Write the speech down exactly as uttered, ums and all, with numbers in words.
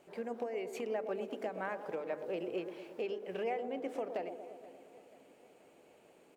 Que uno puede decir la política macro, la, el, el, el realmente fortalecer.